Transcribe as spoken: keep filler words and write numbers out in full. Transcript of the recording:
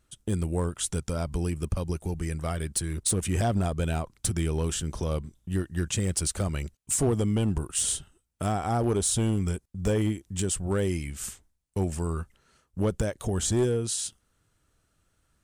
in the works that the, I believe the public will be invited to. So if you have not been out to the Alotian Club, your your chance is coming. For the members, I, I would assume that they just rave over what that course is,